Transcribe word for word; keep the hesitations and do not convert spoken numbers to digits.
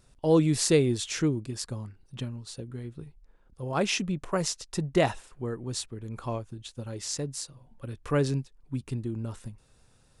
"All you say is true, Giscon," the general said gravely, "though I should be pressed to death were it whispered in Carthage that I said so. But at present we can do nothing."